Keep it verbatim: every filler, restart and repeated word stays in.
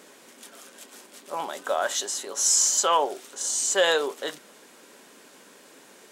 Oh my gosh, this feels so, so